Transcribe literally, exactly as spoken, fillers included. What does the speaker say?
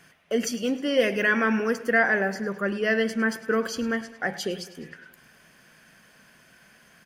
El siguiente diagrama muestra a las localidades más próximas a Chester.